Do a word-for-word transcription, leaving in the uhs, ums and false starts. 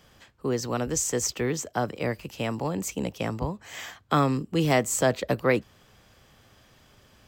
who is one of the sisters of Erica Campbell and Tina Campbell. Um, we had such a great